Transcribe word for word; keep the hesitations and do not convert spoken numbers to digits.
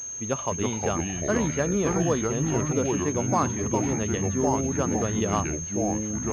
比较好的印象。但是以前你也说过，以前从事的是这个化学方面的研究这样的专业啊。